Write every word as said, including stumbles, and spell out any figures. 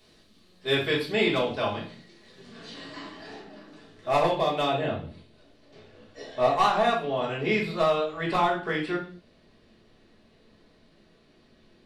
If it's me, don't tell me. I hope I'm not him. Uh, I have one, and he's a retired preacher.